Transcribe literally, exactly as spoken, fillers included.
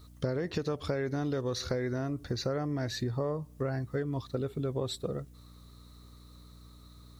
برای کتاب خریدن، لباس خریدن، پسرم مسیحا رنگ‌های مختلف لباس دارد.